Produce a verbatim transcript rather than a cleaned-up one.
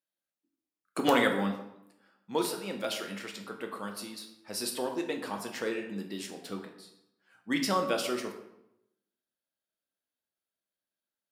Good morning, everyone. Most of the investor interest in cryptocurrencies has historically been concentrated in the digital tokens. Retail investors